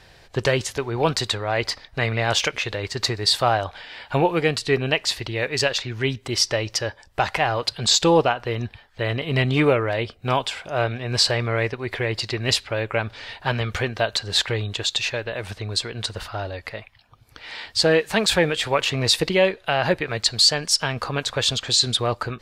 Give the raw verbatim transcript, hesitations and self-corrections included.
the data that we wanted to write, namely our structure data, to this file. And what we're going to do in the next video is actually read this data back out and store that in then in a new array, not um, in the same array that we created in this program, and then print that to the screen just to show that everything was written to the file okay. So thanks very much for watching this video. I uh, hope it made some sense, and comments, questions, criticisms welcome.